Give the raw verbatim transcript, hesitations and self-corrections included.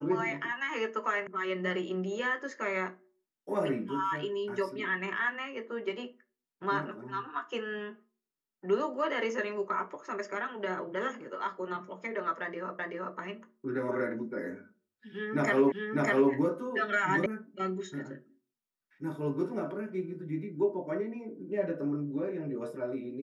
mulai aneh gitu, klien-klien dari India, terus kayak Wah, ribet minta kan, ini jobnya asli. aneh-aneh gitu. Jadi ma makin Heeh. lama makin dulu gue dari sering buka Upwork sampai sekarang udah udahlah gitu, akun Upwork-nya udah nggak pernah dia pernah dia apain. Udah nggak pernah dibuka ya? Mhm, Nah kan kalau mhm, nah kalau karena gue tuh udah nggak ada gue yang bagus gitu. heeh. Nah kalau gue tuh nggak pernah kayak gitu. Jadi gue pokoknya nih ini ada temen gue yang di Australia ini